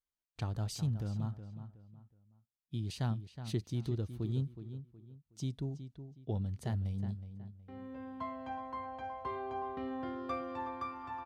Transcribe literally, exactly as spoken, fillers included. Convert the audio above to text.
找到信德吗？以上是基督的福音。基督，我们赞美你。